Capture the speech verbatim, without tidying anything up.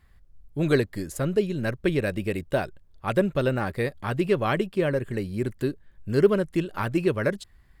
உங்களுக்கு சந்தையில் நற்பெயர் அதிகரித்தால், அதன் பலனாக அதிக வாடிக்கையாளர்களை ஈர்த்து நிறுவனத்தில் அதிக வளர்ச்.